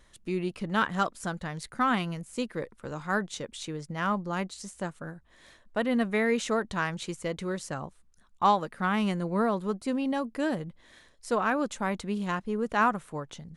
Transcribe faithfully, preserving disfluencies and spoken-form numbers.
Beauty could not help sometimes crying in secret for the hardships she was now obliged to suffer, but in a very short time she said to herself, "All the crying in the world will do me no good, so I will try to be happy without a fortune."